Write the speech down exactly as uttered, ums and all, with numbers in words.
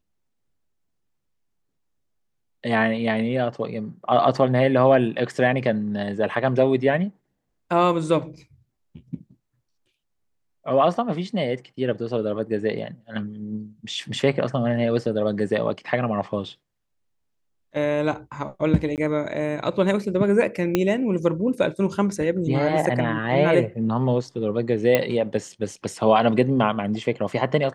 يعني يعني ايه اطول؟ يعني اطول نهائي اللي هو الاكسترا يعني كان زي الحكم زود يعني؟ اه بالظبط. هو اصلا ما فيش نهائيات كتيره بتوصل لضربات جزاء يعني. انا م- مش مش فاكر اصلا ولا نهائي وصل ضربات جزاء، واكيد حاجه انا ما اعرفهاش. آه لا هقول لك الإجابة. آه أطول نهائي وصل ضربات جزاء كان ميلان وليفربول في ألفين وخمسة يا ابني، ما لسه يا كان انا متكلمين عليه. عارف ان هم وصلوا ضربات جزاء، يا بس بس بس هو انا بجد ما, ما عنديش فكره هو في حد تاني